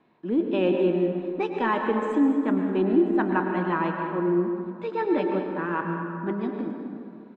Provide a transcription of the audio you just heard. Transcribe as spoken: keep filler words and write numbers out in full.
หรือแอร์เย็นได้กลายเป็นสิ่งจำเป็นสำหรับหลายๆคนแต่ยังใดก็ตามมันยังเป็น